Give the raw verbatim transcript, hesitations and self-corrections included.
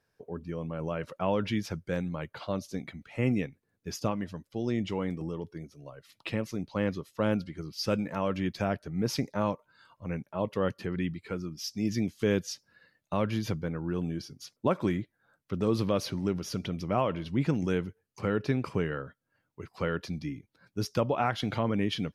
ordeal in my life, allergies have been my constant companion. They stop me from fully enjoying the little things in life. Canceling plans with friends because of sudden allergy attack to missing out on an outdoor activity because of the sneezing fits. Allergies have been a real nuisance. Luckily, for those of us who live with symptoms of allergies, we can live Claritin Clear with Claritin D. This double action combination of